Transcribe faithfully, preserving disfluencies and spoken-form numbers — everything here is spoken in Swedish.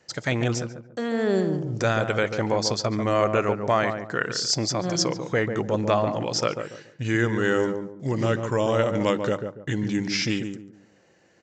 ska fängelse. Mm. Där det verkligen var så, så här mördare och bikers som satt mm. så skägg och bandana och var så här, yeah man, when I cry I'm like an Indian sheep.